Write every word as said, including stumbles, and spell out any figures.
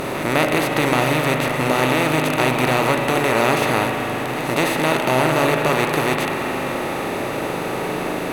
ਮੈਂ ਇਸ ਤਿਮਾਹੀ ਵਿੱਚ ਮਾਲੀਏ ਵਿੱਚ ਆਈ ਗਿਰਾਵਟ ਤੋਂ ਨਿਰਾਸ਼ ਹਾਂ, ਜਿਸ ਨਾਲ ਆਉਣ ਵਾਲੇ ਭਵਿੱਖ ਵਿੱਚ